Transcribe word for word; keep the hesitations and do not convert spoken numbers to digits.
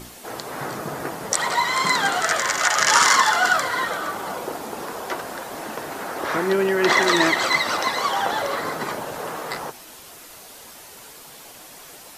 Tell me when you're ready for the next.